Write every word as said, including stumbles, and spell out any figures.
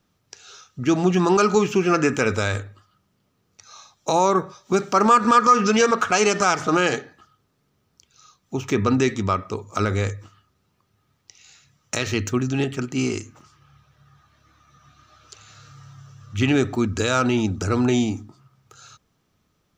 जो मुझ मंगल को भी सूचना देता रहता है, और वह परमात्मा तो इस दुनिया में खड़ा ही रहता है हर समय। उसके बंदे की बात तो अलग है। ऐसे थोड़ी दुनिया चलती है, जिनमें कोई दया नहीं, धर्म नहीं,